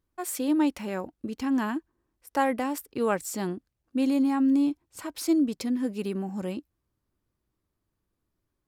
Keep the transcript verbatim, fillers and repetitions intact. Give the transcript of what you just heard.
से मायथाइयाव, बिथाङा स्टारडास्ट एवार्ड्सजों मिलेनियामनि साबसिन बिथोन होगिरि महरै